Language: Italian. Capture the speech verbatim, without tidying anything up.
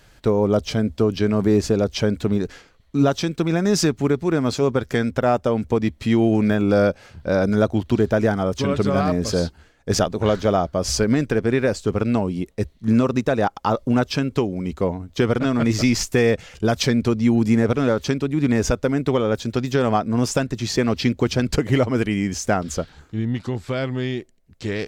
l'accento genovese, l'accento mil- l'accento milanese pure pure, ma solo perché è entrata un po' di più nel, eh, nella cultura italiana l'accento milanese. Esatto, con la Jalapas, mentre per il resto, per noi, è, il nord Italia ha un accento unico, cioè per noi non esiste l'accento di Udine, per noi l'accento di Udine è esattamente quello dell'accento di Genova, nonostante ci siano cinquecento chilometri di distanza. Quindi mi confermi che